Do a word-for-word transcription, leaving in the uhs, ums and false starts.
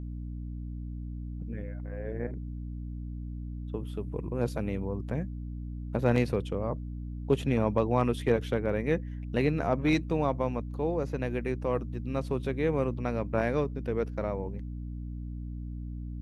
नहीं अरे, शुभ शुभ बोलो, ऐसा नहीं बोलते हैं। ऐसा नहीं सोचो आप, कुछ नहीं हो, भगवान उसकी रक्षा करेंगे। लेकिन अभी तुम आपा मत कहो ऐसे नेगेटिव थॉट, जितना सोचोगे और उतना घबराएगा उतनी तबीयत खराब होगी।